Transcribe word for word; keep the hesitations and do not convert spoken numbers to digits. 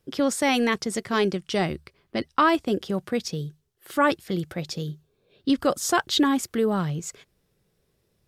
you're saying that as a kind of joke, but I think you're pretty, frightfully pretty. You've got such nice blue eyes.